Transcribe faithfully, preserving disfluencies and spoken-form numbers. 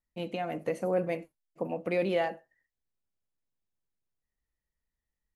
definitivamente se vuelven como prioridad.